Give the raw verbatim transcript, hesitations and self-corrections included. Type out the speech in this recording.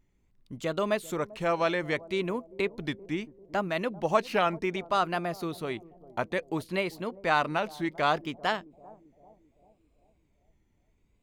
ਜਦੋਂ ਮੈਂ ਸੁਰੱਖਿਆ ਵਾਲੇ ਵਿਅਕਤੀ ਨੂੰ ਟਿਪ ਦਿੱਤੀ ਤਾਂ ਮੈਨੂੰ ਬਹੁਤ ਸ਼ਾਂਤੀ ਦੀ ਭਾਵਨਾ ਮਹਿਸੂਸ ਹੋਈ ਅਤੇ ਉਸਨੇ ਇਸਨੂੰ ਪਿਆਰ ਨਾਲ ਸਵੀਕਾਰ ਕੀਤਾ।